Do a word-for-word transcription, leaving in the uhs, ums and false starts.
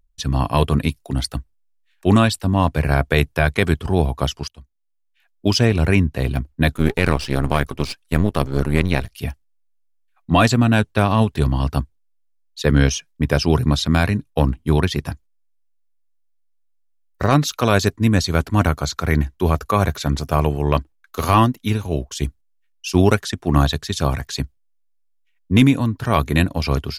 se maa auton ikkunasta. Punaista maaperää peittää kevyt ruohokasvusto. Useilla rinteillä näkyy erosion vaikutus ja mutavyöryjen jälkiä. Maisema näyttää autiomaalta. Se myös, mitä suurimmassa määrin, on juuri sitä. Ranskalaiset nimesivät Madagaskarin tuhatkahdeksansataaluvulla Grand Île Rouge'ksi, suureksi punaiseksi saareksi. Nimi on traaginen osoitus.